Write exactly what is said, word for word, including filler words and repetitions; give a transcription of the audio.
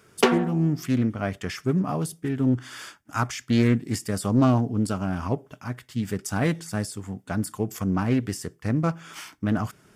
Ausbildung, viel im Bereich der Schwimmausbildung abspielt, ist der Sommer unsere hauptaktive Zeit, das heißt so ganz grob von Mai bis September, wenn auch